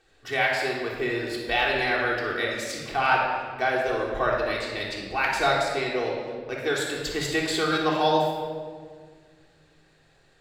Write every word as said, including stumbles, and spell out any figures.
Jackson with his batting average, or Eddie Cicotte, guys that were part of the nineteen nineteen Black Sox scandal, like their statistics are in the Hall